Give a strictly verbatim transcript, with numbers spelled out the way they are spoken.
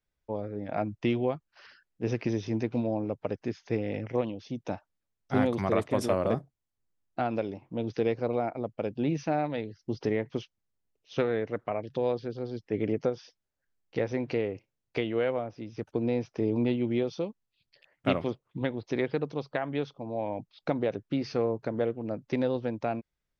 o eh, antigua, de esa que se siente como la pared este, roñosita. Entonces Ah, me como gustaría que rasposa, la pared, ¿verdad? ándale, me gustaría dejar la, la pared lisa, me gustaría pues sobre- reparar todas esas este, grietas que hacen que, que llueva si se pone este, un día lluvioso. Y Claro. pues me gustaría hacer otros cambios como pues, cambiar el piso, cambiar alguna, tiene dos ventanas.